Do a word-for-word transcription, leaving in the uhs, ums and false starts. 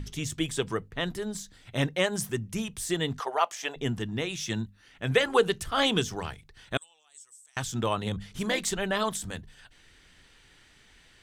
He speaks of repentance and ends the deep sin and corruption in the nation. And then when the time is right and all eyes are fastened on him, he makes an announcement.